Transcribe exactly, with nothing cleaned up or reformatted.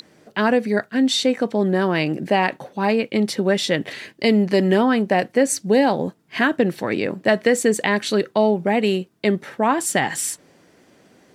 out of your unshakable knowing, that quiet intuition, and the knowing that this will happen for you, that this is actually already in process.